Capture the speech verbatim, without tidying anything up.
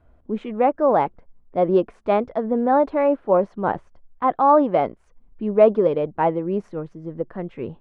We should recollect that the extent of the military force must, at all events, be regulated by the resources of the country.